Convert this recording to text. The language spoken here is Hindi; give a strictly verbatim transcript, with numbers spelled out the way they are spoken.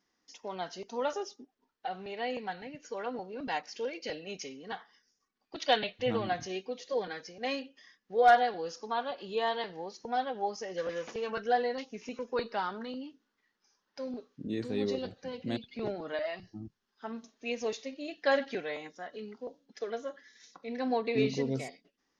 होना चाहिए थोड़ा सा। अब मेरा ये मानना है कि थोड़ा मूवी में बैक स्टोरी चलनी चाहिए ना, कुछ कनेक्टेड होना हाँ चाहिए, कुछ तो होना चाहिए। नहीं वो आ रहा है वो इसको मार रहा है, ये आ रहा है वो उसको मार रहा है, वो से जबरदस्ती का बदला ले रहा है, किसी को कोई काम नहीं है। तो ये तो सही मुझे बोला। लगता है कि मैं क्यों हो रहा है। हाँ, हम ये सोचते हैं कि ये कर क्यों रहे हैं ऐसा, इनको थोड़ा सा इनका इनको मोटिवेशन क्या बस है।